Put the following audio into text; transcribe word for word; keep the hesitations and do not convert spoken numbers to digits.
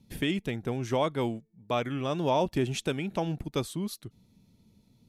feita, então joga o barulho lá no alto e a gente também toma um puta susto.